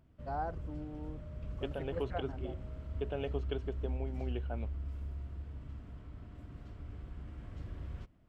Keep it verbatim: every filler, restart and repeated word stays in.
¿Qué tan lejos crees que, qué tan lejos crees que esté muy muy lejano?